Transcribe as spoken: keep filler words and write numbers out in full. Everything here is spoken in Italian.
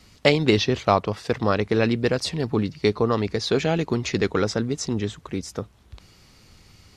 È invece errato affermare che la liberazione politica, economica e sociale coincide con la salvezza in Gesù Cristo.